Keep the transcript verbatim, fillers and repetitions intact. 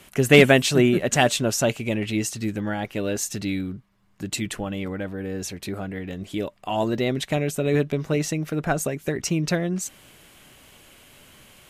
Because they eventually attach enough psychic energies to do the miraculous, to do the two twenty or whatever it is, or two hundred, and heal all the damage counters that I had been placing for the past like thirteen turns.